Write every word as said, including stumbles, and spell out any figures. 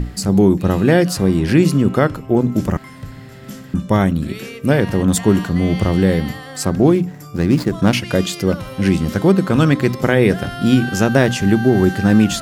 собой управлять, своей жизнью, как он управляет компанией. Да, этого, насколько мы управляем собой, зависит наше качество жизни. Так вот, экономика – это про это. И задача любого экономического